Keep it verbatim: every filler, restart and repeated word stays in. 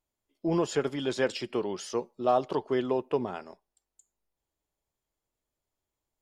Uno servì l'esercito russo, l'altro quello ottomano.